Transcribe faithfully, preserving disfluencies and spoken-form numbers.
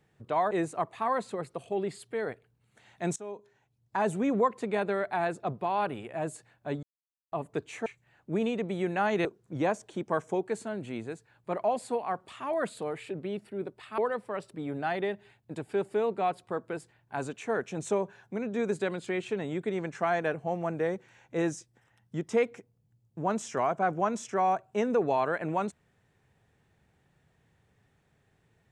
Dark is our power source, the Holy Spirit. And so as we work together as a body, as a unit of the church, we need to be united. Yes, keep our focus on Jesus, but also our power source should be through the power in order for us to be united and to fulfill God's purpose as a church. And so I'm going to do this demonstration, and you can even try it at home one day, is you take one straw. If I have one straw in the water and one